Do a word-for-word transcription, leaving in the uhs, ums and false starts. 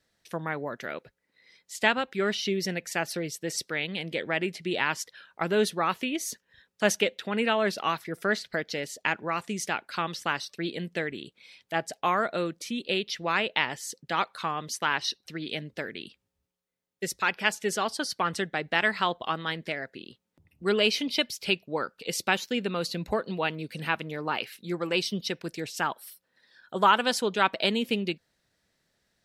for my wardrobe. Step up your shoes and accessories this spring and get ready to be asked, are those Rothy's? Plus, get twenty dollars off your first purchase at rothys.com slash 3 in 30. That's R-O-T-H-Y-S dot com slash 3 in 30. This podcast is also sponsored by BetterHelp Online Therapy. Relationships take work, especially the most important one you can have in your life, your relationship with yourself. A lot of us will drop anything to